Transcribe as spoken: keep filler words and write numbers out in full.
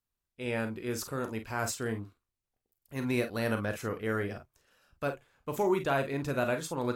and is currently pastoring in the Atlanta metro area. But before we dive into that, I just want to look